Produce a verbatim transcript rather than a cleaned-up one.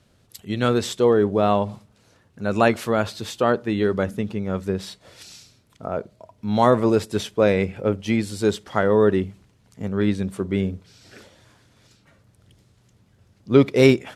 You know this story well, and I'd like for us to start the year by thinking of this uh, marvelous display of Jesus' priority and reason for being. Luke eight,